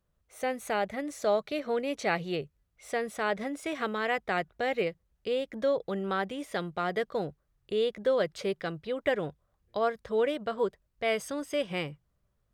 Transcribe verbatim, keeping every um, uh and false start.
संसाधन सौ के होने चाहिए, संसाधन से हमारा तात्पर्य, एक दो उन्मादी संपादकों, एक दो अच्छे कम्प्यूटरों, और थोड़े बहुत पैसों से हैं।